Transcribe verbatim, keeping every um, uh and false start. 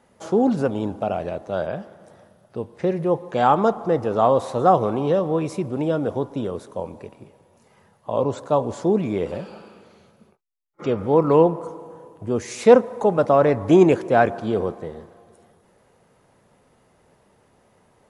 फूल ज़मीन पर आ जाता है तो फिर जो क़यामत में जज़ा व सज़ा होनी है वो इसी दुनिया में होती है उस कौम के लिए। और उसका उसूल ये है कि वो लोग जो शिर्क को बतौर दीन इख्तियार किए होते हैं,